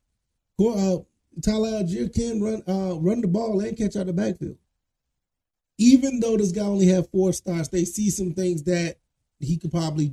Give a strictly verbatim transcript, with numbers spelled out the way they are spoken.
Uh, Tyler Allgeier can run uh, run the ball and catch out the backfield. Even though this guy only had four starts, they see some things that he could probably